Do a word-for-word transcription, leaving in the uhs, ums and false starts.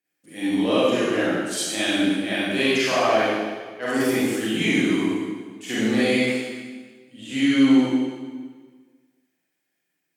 and love their parents, and, and they try everything for you to make you